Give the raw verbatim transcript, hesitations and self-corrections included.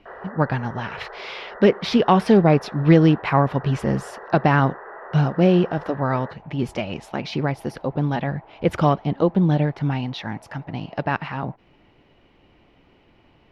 we're going to laugh. But she also writes really powerful pieces about the way of the world these days. Like she writes this open letter. It's called An Open Letter to My Insurance Company, about how